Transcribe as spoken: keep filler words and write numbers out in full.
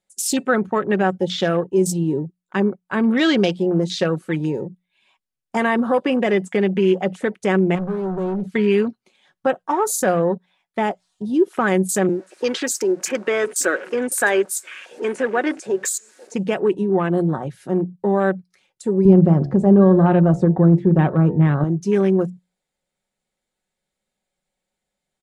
super important about the show is you. I'm I'm really making this show for you. And I'm hoping that it's going to be a trip down memory lane for you, but also that you find some interesting tidbits or insights into what it takes to get what you want in life and or to reinvent, because I know a lot of us are going through that right now and dealing with